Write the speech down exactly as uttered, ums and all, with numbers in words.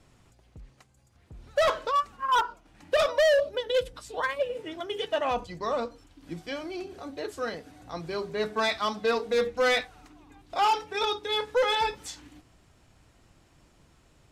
The movement is crazy. Let me get that off you, bro. You feel me? I'm different. I'm built different. I'm built different. I'm built different.